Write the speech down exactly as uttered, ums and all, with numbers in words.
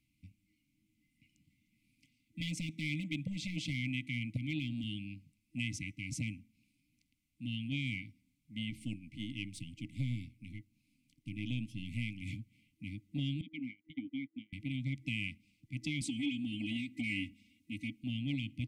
นางสายตานั้นเป็นผู้เชี่ยวชาญในการทำให้เรามองในสายตาสั้นมองว่ามีฝุ่น พี เอ็ม สองจุดห้า นะครับตอนนี้เริ่มคอแห้งแล้วนะครับมองว่าเป็นสิ่งที่อยู่ใกล้ๆพี่น้องครับแต่พระเจ้าทรงให้เรามองระยะไกลนะครับมองว่าเรา